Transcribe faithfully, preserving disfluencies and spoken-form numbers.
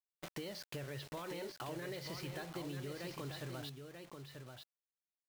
que responen a una necessitat de millora i conservació.